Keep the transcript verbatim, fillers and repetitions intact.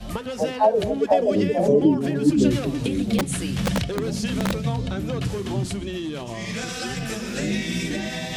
Mademoiselle, vous vous débrouillez, vous m'enlevez le soutien-gorge. Eric Gansé. Et voici maintenant un autre grand souvenir.